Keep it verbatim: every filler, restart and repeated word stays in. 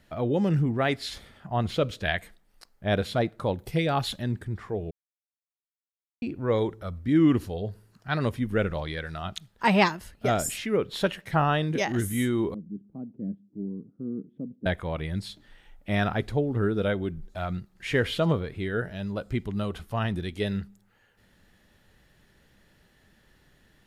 a woman who writes on Substack at a site called Chaos and Control. She wrote a beautiful, I don't know if you've read it all yet or not. I have, yes. Uh, she wrote such a kind yes. review of this podcast for her Substack audience, and I told her that I would um, share some of it here and let people know to find it. Again,